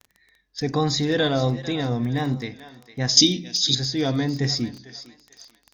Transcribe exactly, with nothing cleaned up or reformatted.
Se considera la doctrina dominante, y así sucesivamente si.